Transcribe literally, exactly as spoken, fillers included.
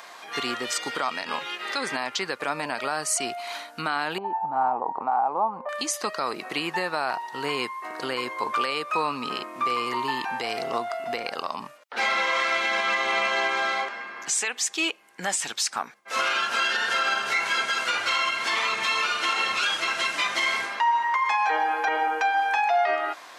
pridevsku promenu. To znači da promjena glasi mali, malog, malom, isto kao i prideva lep, lepog, lepom i beli, belog, belom. Srpski na srpskom.